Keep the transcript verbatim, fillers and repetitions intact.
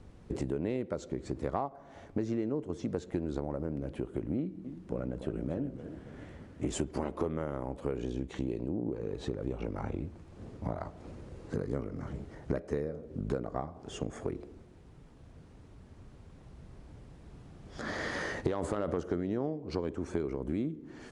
été donné, parce que, et cetera. Mais il est nôtre aussi parce que nous avons la même nature que lui, pour la nature humaine. Et ce point commun entre Jésus-Christ et nous, c'est la Vierge Marie. Voilà, c'est la Vierge Marie. La terre donnera son fruit. Et enfin la post-communion, j'aurais tout fait aujourd'hui.